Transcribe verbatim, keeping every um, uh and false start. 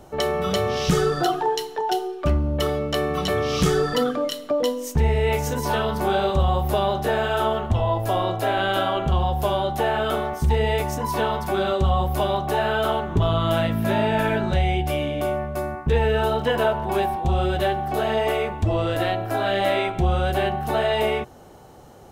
Sticks and stones will all fall down, all fall down, all fall down. Sticks and stones will all fall down, my fair lady. Build it up with wood and clay, wood and clay, wood and clay.